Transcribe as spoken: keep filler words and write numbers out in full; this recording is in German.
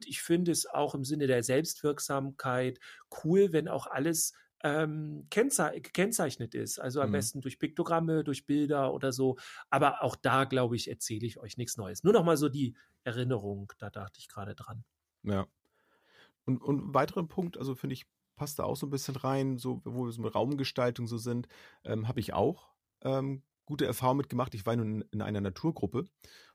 Ich finde es auch im Sinne der Selbstwirksamkeit cool, wenn auch alles ähm, kennze- gekennzeichnet ist. Also am mhm. besten durch Piktogramme, durch Bilder oder so. Aber auch da, glaube ich, erzähle ich euch nichts Neues. Nur noch mal so die Erinnerung, da dachte ich gerade dran. Ja. Und, und ein weiterer Punkt, also finde ich, passt da auch so ein bisschen rein, so wo wir so mit Raumgestaltung so sind, ähm, habe ich auch ähm, gute Erfahrungen mitgemacht. Ich war nun in, in einer Naturgruppe